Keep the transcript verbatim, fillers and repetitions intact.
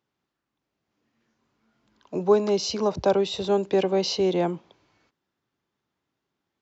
убойная сила второй сезон первая серия